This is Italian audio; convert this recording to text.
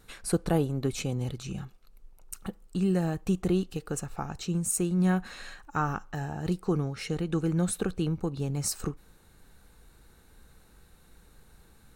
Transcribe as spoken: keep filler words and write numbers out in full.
sottraendoci energia. Il tea tree che cosa fa? Ci insegna a uh, riconoscere dove il nostro tempo viene sfruttato.